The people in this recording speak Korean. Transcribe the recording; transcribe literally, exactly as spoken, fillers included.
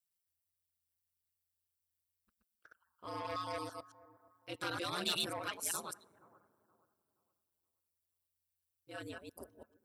어, 일단 면이 들어가 있어. 면이 있고